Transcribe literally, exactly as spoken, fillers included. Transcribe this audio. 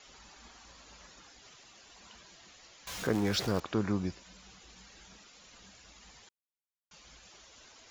Конечно, а кто любит?